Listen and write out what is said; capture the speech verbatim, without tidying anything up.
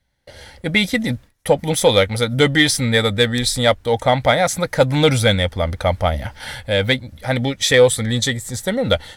Ya belki değil, toplumsal olarak mesela De Beers'in ya da De Beers'in yaptığı o kampanya aslında kadınlar üzerine yapılan bir kampanya. Ee, ve hani bu şey olsun, linçe gitsin istemiyorum da